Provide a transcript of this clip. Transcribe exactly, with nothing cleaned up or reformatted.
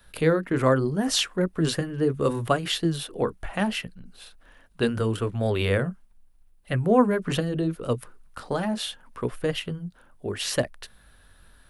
characters are less representative of vices or passions than those of Molière, and more representative of class, profession, or sect.